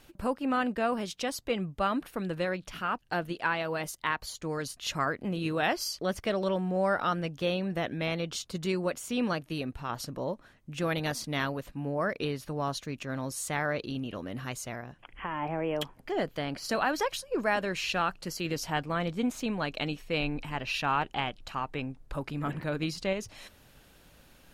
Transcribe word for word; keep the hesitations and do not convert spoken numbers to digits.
Pokemon Go has just been bumped from the very top of the iOS App Store's chart in the U S. Let's get a little more on the game that managed to do what seemed like the impossible. Joining us now with more is the Wall Street Journal's Sarah E. Needleman. Hi, Sarah. Hi, how are you? Good, thanks. So I was actually rather shocked to see this headline. It didn't seem like anything had a shot at topping Pokemon Go these days.